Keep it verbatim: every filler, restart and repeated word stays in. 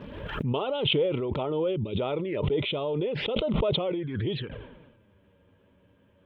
મારા શેર રોકાણોએ બજારની અપેક્ષાઓને સતત પછાડી દીધી છે.